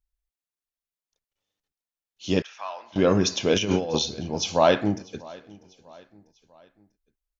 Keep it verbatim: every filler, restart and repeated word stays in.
He had found where his treasure was, and was frightened at